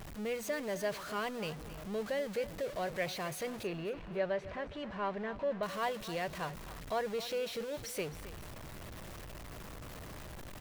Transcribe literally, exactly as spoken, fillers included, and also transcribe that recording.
Mirza Najaf Khan ने मुगल वित्त और प्रशासन के लिए व्यवस्था की भावना को बहाल किया था, और विशेष रूप से